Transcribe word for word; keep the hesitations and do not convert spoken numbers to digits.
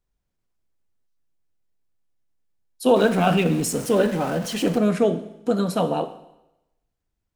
坐轮船很有意思，坐轮船其实也不能说不能算玩，